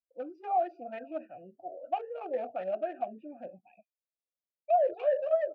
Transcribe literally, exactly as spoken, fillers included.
我是说我喜欢去韩国，但是我反而对韩剧很烦，因为我觉得就是